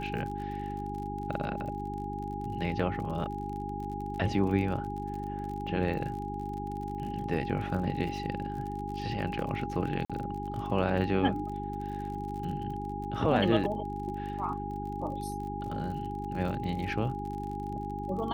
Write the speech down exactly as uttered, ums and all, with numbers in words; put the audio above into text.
是呃那叫什么 S U V 嘛之类的。嗯，对，就是分类这些。之前主要是做这个，后来就嗯，后来就嗯，没有你你说。我说那